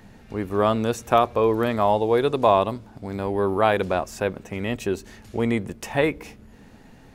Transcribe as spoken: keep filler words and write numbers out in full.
We've run this top O-ring all the way to the bottom. We know we're right about seventeen inches. We need to take